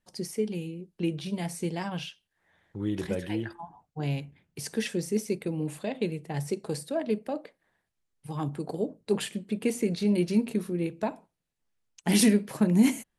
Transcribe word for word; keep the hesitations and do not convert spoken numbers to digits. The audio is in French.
tu sais, les, les jeans assez larges, Oui, les très très baggy. grands. Ouais. Et ce que je faisais, c'est que mon frère, il était assez costaud à l'époque, voire un peu gros. Donc je lui piquais ses jeans, les jeans qu'il voulait pas. Je le prenais.